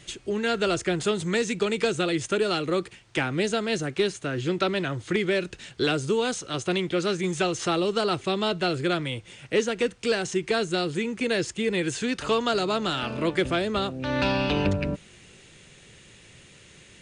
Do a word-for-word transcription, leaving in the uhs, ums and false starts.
Una de les cançons més icòniques de la història del rock, que a més a més aquesta, juntament amb Freebird, les dues estan incloses dins del Saló de la Fama dels Grammy. És aquest clàssicàs dels Lynyrd Skynyrd, Sweet Home Alabama, Rock F M.